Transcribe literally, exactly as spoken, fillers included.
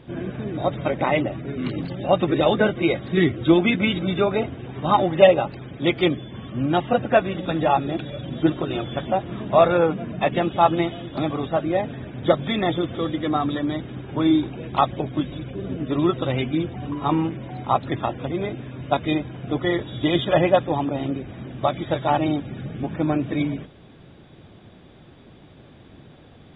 बहुत फर्टाइल है, बहुत उपजाऊ धरती है। जो भी बीज बीजोगे वहाँ उग जाएगा, लेकिन नफरत का बीज पंजाब में बिल्कुल नहीं उग सकता। और एचएम साहब ने हमें भरोसा दिया है, जब भी नेशनल सिक्योरिटी के मामले में कोई आपको कुछ जरूरत रहेगी हम आपके साथ खड़ेंगे, ताकि क्योंकि देश रहेगा तो हम रहेंगे। बाकी सरकारें, मुख्यमंत्री